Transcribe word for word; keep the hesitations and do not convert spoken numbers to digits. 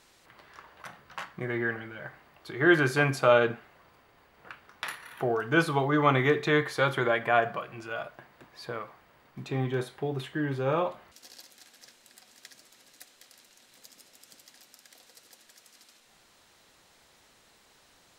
Neither here nor there. So here's this inside board. This is what we want to get to because that's where that guide button's at. So continue just to pull the screws out.